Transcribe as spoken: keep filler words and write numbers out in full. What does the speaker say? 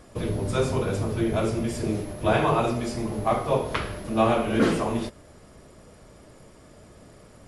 Den Prozessor, der ist natürlich alles ein bisschen kleiner, alles ein bisschen kompakter, von daher benötigt es auch nicht